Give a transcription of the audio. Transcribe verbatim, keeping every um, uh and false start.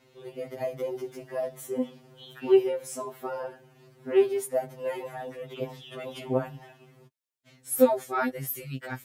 Limited identity cards we have so far registered nine hundred twenty-one. So far the Civic